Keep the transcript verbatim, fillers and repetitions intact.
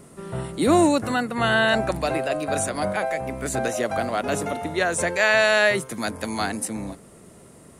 Yuk teman-teman, kembali lagi bersama kakak. Kita sudah siapkan wadah seperti biasa guys, teman-teman semua.